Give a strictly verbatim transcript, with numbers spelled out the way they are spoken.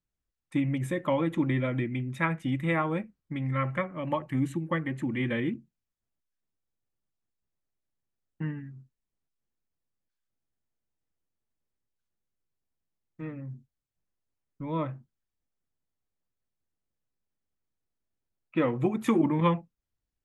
thì mình sẽ có cái chủ đề là để mình trang trí theo ấy, mình làm các ờ, mọi thứ xung quanh cái chủ đề đấy. Ừ. Ừ. Đúng rồi, kiểu vũ trụ đúng không?